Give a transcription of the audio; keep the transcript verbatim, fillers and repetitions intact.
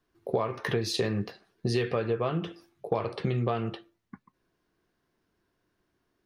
Quart creixent, gepa a llevant, quart minvant.